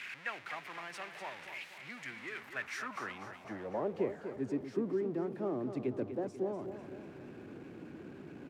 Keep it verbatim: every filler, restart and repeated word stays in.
No compromise on quality. You do you. Let TruGreen do your lawn care. Visit True Green dot com to get the best lawn.